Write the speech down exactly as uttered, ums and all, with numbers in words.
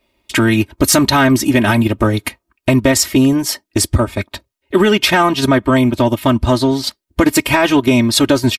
but sometimes even I need a break. And Best Fiends is perfect. It really challenges my brain with all the fun puzzles, but it's a casual game so it doesn't